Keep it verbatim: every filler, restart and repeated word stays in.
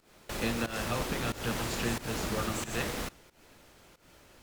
in uh, helping us demonstrate this Varnam today.